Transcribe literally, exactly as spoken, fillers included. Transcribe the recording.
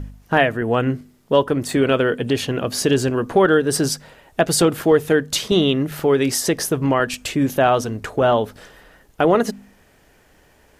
Hi, everyone. Welcome to another edition of Citizen Reporter. This is episode four thirteen for the sixth of March, two thousand twelve. I wanted to